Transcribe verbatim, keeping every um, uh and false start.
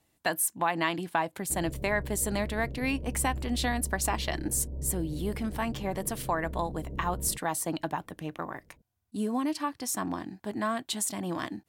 That's why ninety-five percent of therapists in their directory accept insurance for sessions, so you can find care that's affordable without stressing about the paperwork. You want to talk to someone, but not just anyone.